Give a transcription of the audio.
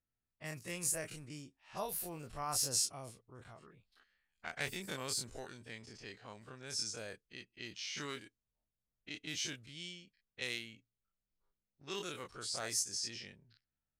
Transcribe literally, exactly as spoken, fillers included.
and things that can be helpful in the process of recovery. I think the most important thing to take home from this is that it, it should it, it should be a little bit of a precise decision